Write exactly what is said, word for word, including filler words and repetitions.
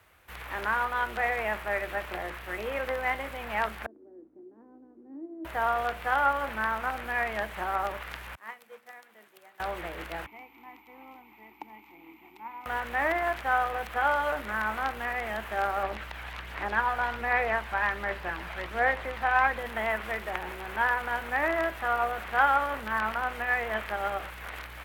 And I'll not bury a third of a clerk, for he'll do anything else but work. And I'll not marry at all, at all, and I'll not marry at all. I'm determined to be an old age. I'll take my stool and sit my cage. And I'll not marry at all, at all, and I'll not marry at all. And I'll not marry a farmer's son, for his work is hard and never done. And I'll not marry at all, at all, and I'll not marry at all.